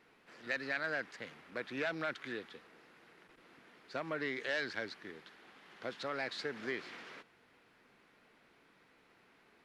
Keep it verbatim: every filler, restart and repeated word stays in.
That is another thing. But you have not created. Somebody else has created. First of all, accept this.